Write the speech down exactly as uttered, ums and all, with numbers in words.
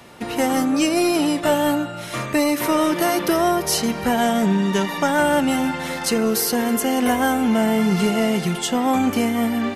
片一半，背负太多期盼的画面，就算再浪漫也有终点。